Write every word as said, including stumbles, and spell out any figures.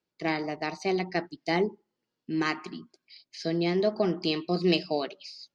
trasladarse a la capital, Madrid, soñando con tiempos mejores.